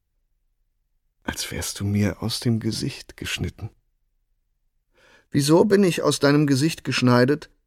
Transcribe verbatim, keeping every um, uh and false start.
als wärst du mir aus dem Gesicht geschnitten. »Wieso bin ich aus deinem Gesicht geschneidet?«